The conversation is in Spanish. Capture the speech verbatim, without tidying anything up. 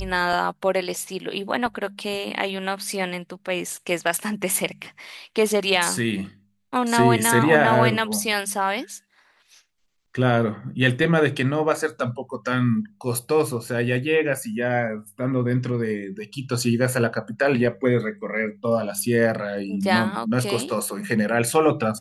ni nada por el estilo. Y bueno, creo que hay una opción en tu país que es bastante cerca, que sería Sí, una sí, buena, una sería buena algo. opción, ¿sabes? Claro, y el tema de que no va a ser tampoco tan costoso, o sea, ya llegas y ya estando dentro de, de Quito, si llegas a la capital, ya puedes recorrer toda la sierra y no, Ya, no ok. es costoso en general, solo transporte.